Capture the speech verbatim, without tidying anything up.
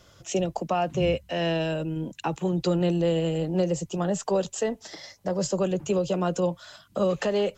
occupate ehm, appunto nelle, nelle settimane scorse da questo collettivo chiamato uh, Calais